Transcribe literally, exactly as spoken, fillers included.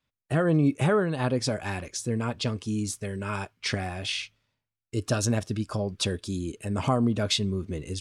heroin, heroin addicts are addicts. They're not junkies. They're not trash. It doesn't have to be cold turkey. And the harm reduction movement is